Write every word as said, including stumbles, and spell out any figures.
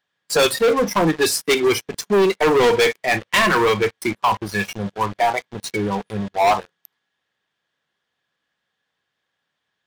So today we're trying to distinguish between aerobic and anaerobic decomposition of organic material in water.